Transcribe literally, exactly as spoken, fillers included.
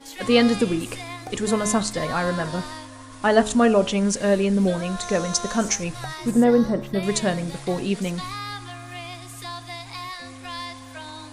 At the end of the week, it was on a Saturday, I remember, I left my lodgings early in the morning to go into the country, with no intention of returning before evening.